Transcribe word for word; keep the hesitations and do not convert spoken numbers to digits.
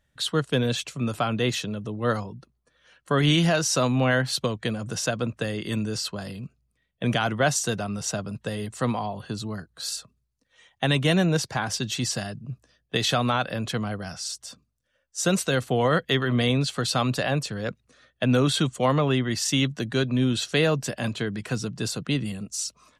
were finished from the foundation of the world. For he has somewhere spoken of the seventh day in this way, and God rested on the seventh day from all his works. And again in this passage he said, They shall not enter my rest. Since, therefore, it remains for some to enter it, and those who formerly received the good news failed to enter because of disobedience,